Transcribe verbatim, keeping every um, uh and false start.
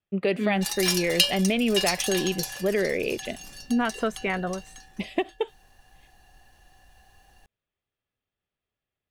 good mm. friends for years, and Minnie was actually Edith's literary agent. Not so scandalous.